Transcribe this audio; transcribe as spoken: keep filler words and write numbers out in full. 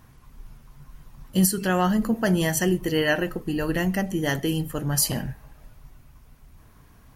En su trabajo en compañía salitrera recopiló gran cantidad de información.